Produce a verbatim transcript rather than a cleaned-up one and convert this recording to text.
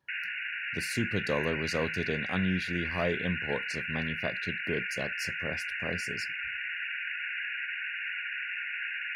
The superdollar resulted in unusually high imports of manufactured goods at suppressed prices.